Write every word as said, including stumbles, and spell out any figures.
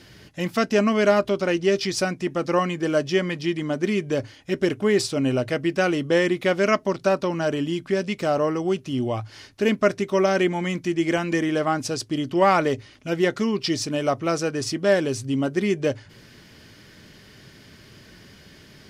È infatti annoverato tra i dieci santi patroni della G M G di Madrid e per questo nella capitale iberica verrà portata una reliquia di Karol Wojtyła. Tre in particolare i momenti di grande rilevanza spirituale: la Via Crucis nella Plaza de Cibeles di Madrid,